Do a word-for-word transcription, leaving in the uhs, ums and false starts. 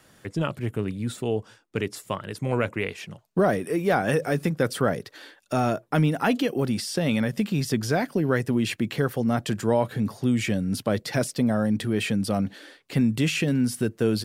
It's not particularly useful, but it's fun. It's more recreational. Right. Yeah, I think that's right. Uh, I mean, I get what he's saying, and I think he's exactly right that we should be careful not to draw conclusions by testing our intuitions on conditions that those